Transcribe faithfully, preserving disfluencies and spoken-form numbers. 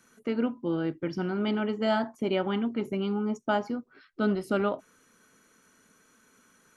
este grupo de personas menores de edad, sería bueno que estén en un espacio donde solo